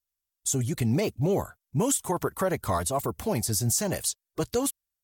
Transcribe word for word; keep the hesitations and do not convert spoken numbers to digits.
so you can make more. Most corporate credit cards offer points as incentives, but those